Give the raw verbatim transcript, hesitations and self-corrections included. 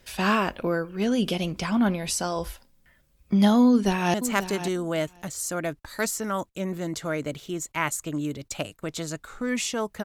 fat or really getting down on yourself, know that it's have to do with a sort of personal inventory that he's asking you to take, which is a crucial